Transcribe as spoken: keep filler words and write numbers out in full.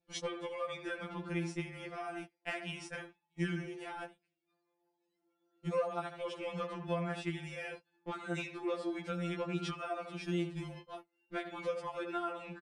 Sciolgo la vita con Cristi rivali, Egészen jövő nyárig. Jól Ákos mondatokban meséli el, honnan indul az új tanév a mi csodálatos régióban, megmutatva, hogy nálunk